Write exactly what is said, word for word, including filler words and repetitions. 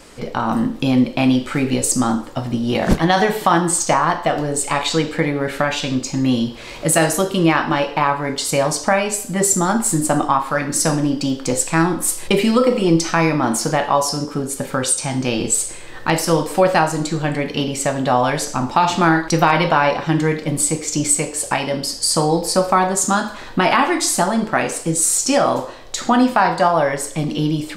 um, in any previous month of the year. Another fun stat that was actually pretty refreshing to me is I was looking at my average sales price this month, since I'm offering so many deep discounts. If you look at the entire month, so that also includes the first ten days, I've sold four thousand two hundred eighty-seven dollars on Poshmark, divided by one hundred sixty-six items sold so far this month. My average selling price is still twenty-five dollars and eighty-three